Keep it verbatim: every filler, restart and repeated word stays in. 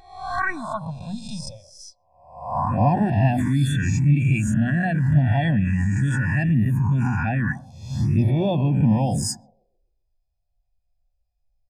Our app research indicates nine out of ten hiring managers are having difficulty hiring. If you have open roles,